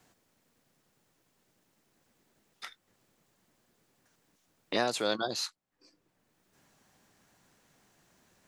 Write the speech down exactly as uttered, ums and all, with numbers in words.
Yeah, it's really nice.